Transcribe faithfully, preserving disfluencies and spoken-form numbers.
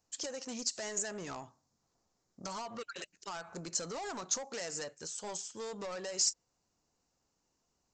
Türkiye'dekine hiç benzemiyor. Daha böyle farklı bir tadı var ama çok lezzetli. Soslu böyle işte